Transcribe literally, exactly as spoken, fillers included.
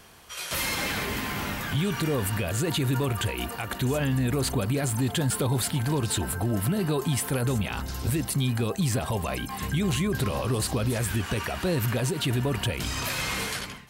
Jutro w Gazecie Wyborczej. Aktualny rozkład jazdy częstochowskich dworców Głównego i Stradomia. Wytnij go i zachowaj. Już jutro rozkład jazdy P K P w Gazecie Wyborczej.